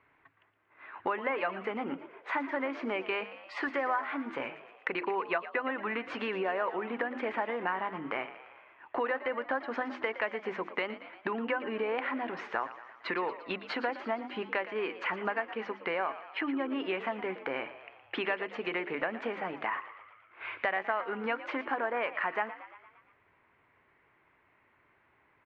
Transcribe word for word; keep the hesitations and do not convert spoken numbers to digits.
원래 영제는 산천의 신에게 수제와 한제, 그리고 역병을 물리치기 위하여 올리던 제사를 말하는데, 고려 때부터 조선시대까지 지속된 농경 의례의 하나로서 주로 입추가 지난 뒤까지 장마가 계속되어 흉년이 예상될 때 비가 그치기를 빌던 제사이다. 따라서 음력 칠, 팔월에 가장